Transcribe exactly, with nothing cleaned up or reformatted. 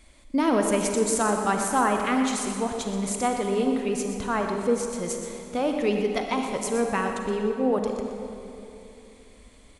Now, as they stood side by side, anxiously watching the steadily increasing tide of visitors, they agreed that their efforts were about to be rewarded.